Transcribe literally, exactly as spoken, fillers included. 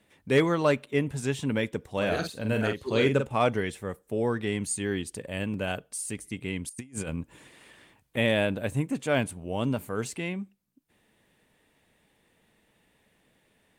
They were like in position to make the playoffs, yes, and then they played the Padres for a four-game series to end that sixty-game season. And I think the Giants won the first game.